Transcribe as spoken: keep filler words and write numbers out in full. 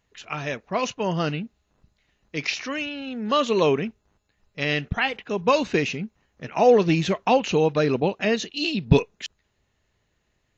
I have crossbow hunting, extreme muzzleloading, and practical bow fishing, and all of these are also available as e-books.